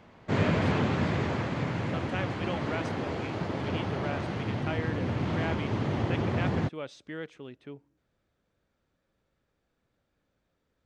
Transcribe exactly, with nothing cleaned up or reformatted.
Sometimes we don't rest when we, we need to rest. We get tired and crabby. That can happen to us spiritually too.